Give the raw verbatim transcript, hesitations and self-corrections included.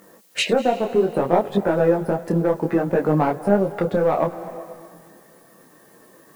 Środa papierowa, przypadająca w tym roku piątego marca, rozpoczęła od